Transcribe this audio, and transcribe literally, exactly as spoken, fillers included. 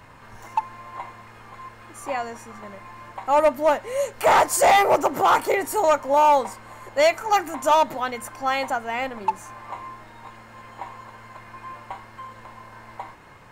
Let's see how this is gonna... How to play... Can't see with the pocket until it glows! They collect the dump on its clients as enemies.